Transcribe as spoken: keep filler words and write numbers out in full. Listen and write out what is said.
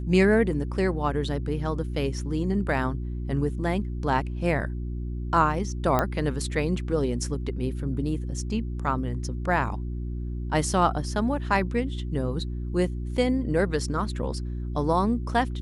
Mirrored in the clear waters, I beheld a face lean and brown and with lank black hair. Eyes, dark and of a strange brilliance, looked at me from beneath a steep prominence of brow. I saw a somewhat high-bridged nose with thin, nervous nostrils, a long cleft